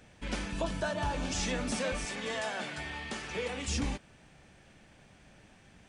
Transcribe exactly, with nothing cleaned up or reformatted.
повторяющемся сне я лечу.